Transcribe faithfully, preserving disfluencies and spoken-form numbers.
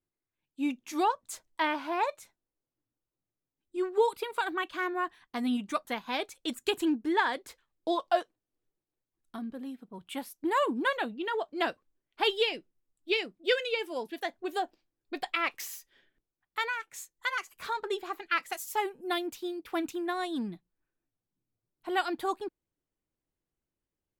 You dropped a head? You walked in front of my camera and then you dropped a head? It's getting blood all o- Unbelievable. Just, no, no, no. You know what? No. Hey, you. You. You in the overalls with the, with the, with the axe. An axe. An axe. I can't believe you have an axe. That's so nineteen twenty-nine. Hello, I'm talking